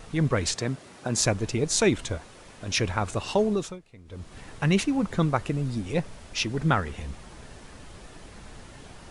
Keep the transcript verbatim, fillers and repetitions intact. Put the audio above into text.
He embraced him and said that he had saved her, and should have the whole of her kingdom, and if he would come back in a year, she would marry him.